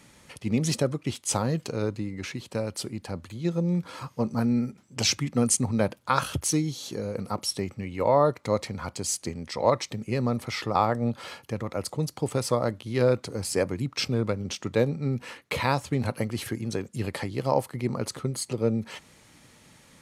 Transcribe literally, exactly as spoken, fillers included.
Die nehmen sich da wirklich Zeit, äh, die Geschichte zu etablieren. Und man, das spielt neunzehnhundertachtzig äh, in Upstate New York. Dorthin hat es den George, den Ehemann, verschlagen, der dort als Kunstprofessor agiert, ist sehr beliebt schnell bei den Studenten. Catherine hat eigentlich für ihn seine, ihre Karriere aufgegeben als Künstlerin.